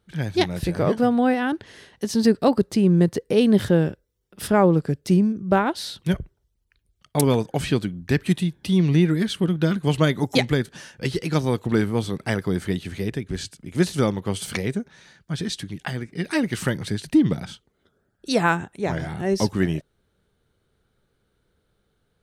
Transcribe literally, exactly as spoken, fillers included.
bedrijf. Ja, vind ik er ook wel mooi aan. Het is natuurlijk ook het team met de enige vrouwelijke teambaas. Ja. Alhoewel het officieel natuurlijk deputy teamleader is, wordt ook duidelijk. Was mij ook compleet... Ja. Weet je, ik had al compleet... was er eigenlijk alweer vergeten vergeten. Ik wist, ik wist het wel, maar ik was het vergeten. Maar ze is natuurlijk niet... Eigenlijk, eigenlijk is Frank nog steeds de teambaas. Ja, ja. ja hij is, ook weer niet.